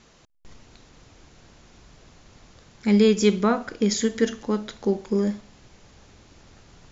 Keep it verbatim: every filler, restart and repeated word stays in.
леди баг и супер кот куклы